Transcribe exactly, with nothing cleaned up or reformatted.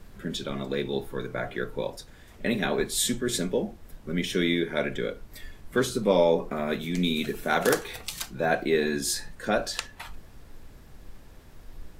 printed on a label for the back of your quilt. Anyhow, it's super simple. Let me show you how to do it. First of all, uh, you need fabric that is cut